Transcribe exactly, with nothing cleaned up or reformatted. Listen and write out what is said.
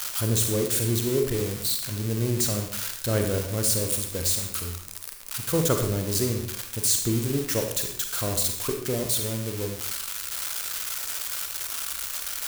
I must wait for his reappearance, and in the meantime divert myself as best I could. I caught up a magazine, but speedily dropped it to cast a quick glance around the room.